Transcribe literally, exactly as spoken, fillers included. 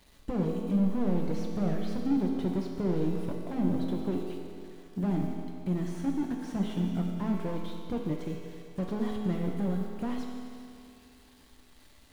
Billy, in very despair, submitted to this bullying for almost a week. Then, in a sudden accession of outraged dignity that left Mary Ellen gasping,